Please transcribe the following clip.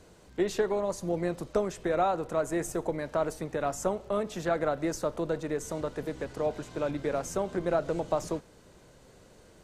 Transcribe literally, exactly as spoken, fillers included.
E chegou o nosso momento tão esperado, trazer seu comentário, sua interação. Antes, já agradeço a toda a direção da T V Petrópolis pela liberação. A primeira-dama passou